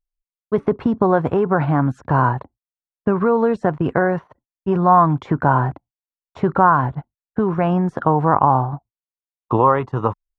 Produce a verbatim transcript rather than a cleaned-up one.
with the people of Abraham's God. The rulers of the earth belong to God, to God who reigns over all. Glory to the